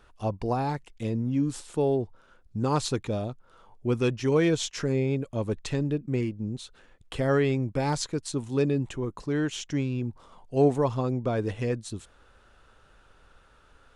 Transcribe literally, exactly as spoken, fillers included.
a black and youthful Nausicaa with a joyous train of attendant maidens carrying baskets of linen to a clear stream overhung by the heads of